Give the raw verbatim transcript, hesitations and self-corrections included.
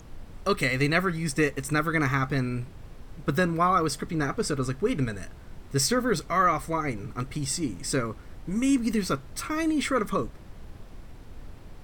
okay, they never used it, it's never going to happen. But then while I was scripting that episode, I was like, wait a minute, the servers are offline on P C, so maybe there's a tiny shred of hope.